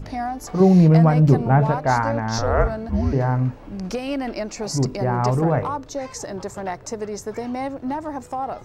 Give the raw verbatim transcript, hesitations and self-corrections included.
พรุ่งนี้เป็นวันหยุดราชการนะยังgain an interest in different objects and different activities that they may never have thought of.